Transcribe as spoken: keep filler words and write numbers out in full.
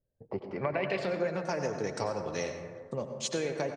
ってきて、まあ、大体それぐらいの体力で変わるので、その人へ帰っ